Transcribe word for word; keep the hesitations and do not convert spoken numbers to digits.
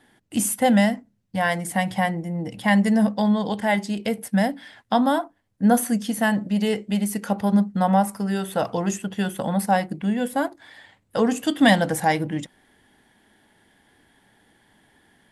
isteme. Yani sen kendin kendini onu o tercihi etme, ama nasıl ki sen biri birisi kapanıp namaz kılıyorsa, oruç tutuyorsa ona saygı duyuyorsan, oruç tutmayana da saygı duyacaksın.